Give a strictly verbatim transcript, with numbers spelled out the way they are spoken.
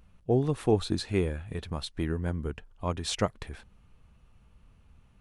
All the forces here, it must be remembered, are destructive.